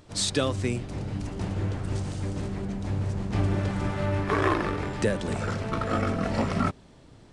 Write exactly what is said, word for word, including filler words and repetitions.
Stealthy. Deadly.